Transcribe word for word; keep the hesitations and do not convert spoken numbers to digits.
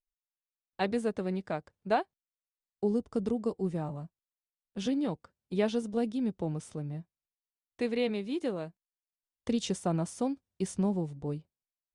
А без этого никак, да? Улыбка друга увяла. Женек, я же с благими помыслами. Ты время видела? Три часа на сон и снова в бой.